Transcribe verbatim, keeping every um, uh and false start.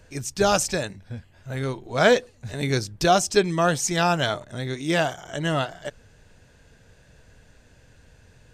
it's Dustin. And I go, what? And he goes, Dustin Marciano. And I go, yeah, I know. I,